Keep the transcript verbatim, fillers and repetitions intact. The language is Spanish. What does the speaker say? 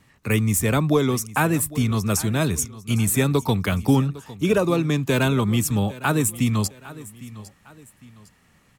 Reiniciarán vuelos a destinos nacionales, iniciando con Cancún, y gradualmente harán lo mismo a destinos